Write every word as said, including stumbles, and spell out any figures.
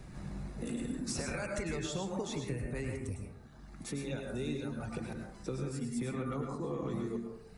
Eh, Cerraste los ojos y te despediste. Sí, de ella más que nada. Entonces si cierro el ojo y digo,